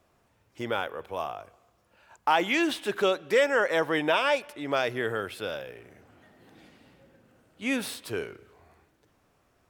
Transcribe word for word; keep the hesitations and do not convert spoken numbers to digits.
He might reply. I used to cook dinner every night, you might hear her say. Used to.